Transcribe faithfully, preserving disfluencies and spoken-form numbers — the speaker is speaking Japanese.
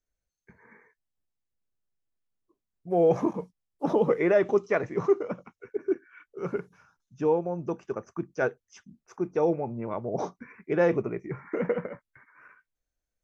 もう、もうえらいこっちゃですよ。縄文土器とか作っちゃ、作っちゃおうもんにはもう、えらいことですよ。